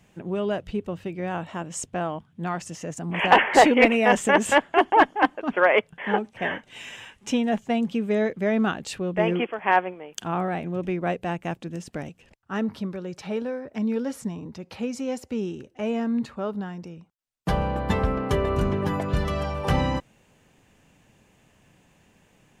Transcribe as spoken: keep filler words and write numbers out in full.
We'll let people figure out how to spell narcissism without too many S's. That's right. Okay. Tina, thank you very, very much. We'll be... Thank you for having me. All right, and we'll be right back after this break. I'm Kimberly Taylor, and you're listening to K Z S B A M twelve ninety.